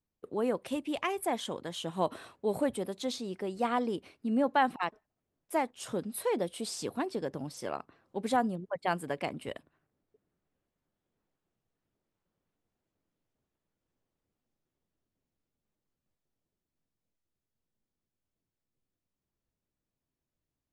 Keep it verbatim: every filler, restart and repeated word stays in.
我有 K P I 在手的时候，我会觉得这是一个压力，你没有办法再纯粹的去喜欢这个东西了。我不知道你有没有这样子的感觉。